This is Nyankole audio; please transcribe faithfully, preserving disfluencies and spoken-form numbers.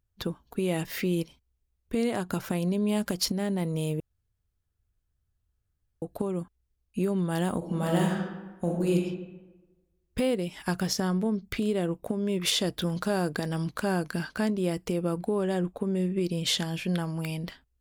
ku yafiire. Pere akafa aine emyaka kinaana n'ebiri. Okoro y'omumara okumara obwire. Pere akashamba omupiira rukumi bishatu nkaaga na mukaaga kandi yateeba goora rukumi bibiri nshanju na mwenda.